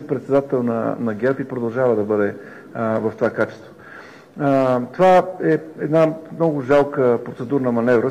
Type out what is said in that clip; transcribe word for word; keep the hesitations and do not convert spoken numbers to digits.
председател на, на ГЕРБ и продължава да бъде а, в това качество. А, това е една много жалка процедурна маневра.